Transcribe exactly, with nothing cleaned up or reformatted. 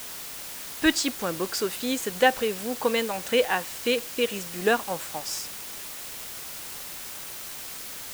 Petit point box-office, d'après vous, combien d'entrées a fait Ferris Bueller en France?